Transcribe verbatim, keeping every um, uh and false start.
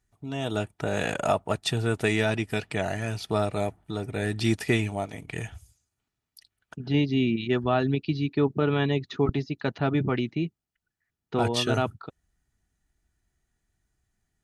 नहीं लगता है आप अच्छे से तैयारी करके आए हैं इस बार, आप लग रहा है जीत के ही मानेंगे। जी जी, ये वाल्मीकि जी के ऊपर मैंने एक छोटी सी कथा भी पढ़ी थी। तो अच्छा। अगर आप